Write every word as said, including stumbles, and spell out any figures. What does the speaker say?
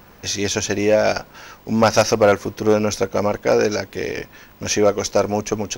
Y eso sería un mazazo para el futuro de nuestra comarca, de la que nos iba a costar mucho, mucho.